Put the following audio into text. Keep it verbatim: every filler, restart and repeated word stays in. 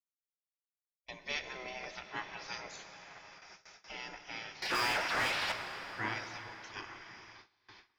In Vietnamese, it represents in a time frame rising time.